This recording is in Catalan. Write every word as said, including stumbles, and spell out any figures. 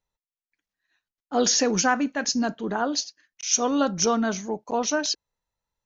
Els seus hàbitats naturals són les zones rocoses i els boscos.